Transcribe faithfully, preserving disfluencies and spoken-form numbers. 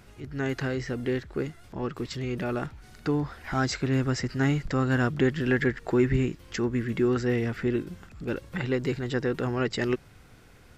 इतना ही था इस अपडेट पे, और कुछ नहीं डाला। तो आज के लिए बस इतना ही। तो अगर अपडेट रिलेटेड कोई भी जो भी वीडियोस है या फिर अगर पहले देखना चाहते हो तो हमारा चैनल